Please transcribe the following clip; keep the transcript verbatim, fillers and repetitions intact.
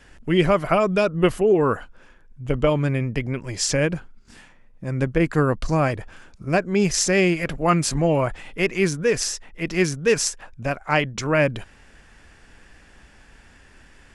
"We have had that before," the bellman indignantly said. And the baker replied, "Let me say it once more. It is this, it is this that I dread."